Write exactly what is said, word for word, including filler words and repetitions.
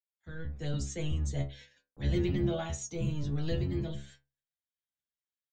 heard those sayings that we're living in the last days, we're living in the